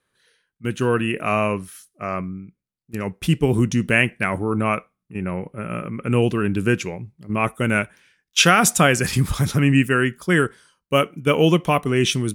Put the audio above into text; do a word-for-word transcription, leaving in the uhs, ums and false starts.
majority of, um, you know, people who do bank now who are not, you know, um, an older individual. I'm not going to chastise anyone. Let me be very clear. But the older population was